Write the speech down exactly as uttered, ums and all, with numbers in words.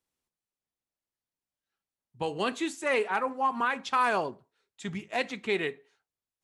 But once you say, I don't want my child to be educated